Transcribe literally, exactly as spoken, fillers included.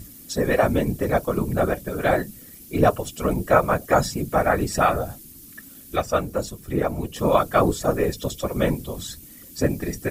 severamente la columna vertebral y la postró en cama casi paralizada. La santa sufría mucho a causa de estos tormentos. Se entristeció